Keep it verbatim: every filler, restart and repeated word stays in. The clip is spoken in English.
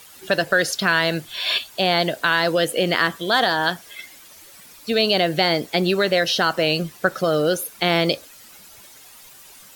for the first time. And I was in Athleta doing an event, and you were there shopping for clothes. And